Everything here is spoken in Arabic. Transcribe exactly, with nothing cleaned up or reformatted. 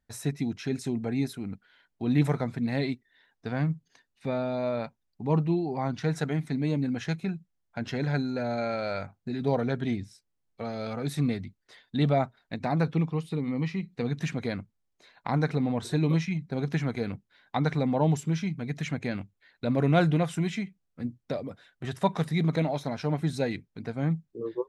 السيتي وتشيلسي والباريس وال- والليفر كان في النهائي. انت فاهم؟ ف وبرده هنشيل سبعين في المية من المشاكل، هنشيلها ل- للاداره اللي هي بريز، آه، رئيس النادي. ليه بقى؟ انت عندك توني كروس لما مشي انت ما جبتش مكانه، عندك لما مارسيلو بالظبط. مشي انت ما جبتش مكانه، عندك لما راموس مشي ما جبتش مكانه، لما رونالدو نفسه مشي انت مش هتفكر تجيب مكانه اصلا عشان هو ما فيش زيه. انت فاهم؟